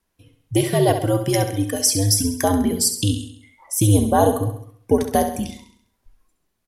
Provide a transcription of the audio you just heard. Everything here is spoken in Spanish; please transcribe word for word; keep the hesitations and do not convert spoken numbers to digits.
Deja la propia aplicación sin cambios y, sin embargo, portátil.